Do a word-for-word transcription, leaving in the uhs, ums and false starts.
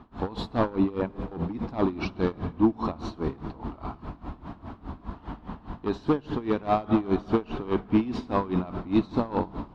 postao je obitalište Duha Svetoga. Jer sve što je radio i sve što je pisao i napisao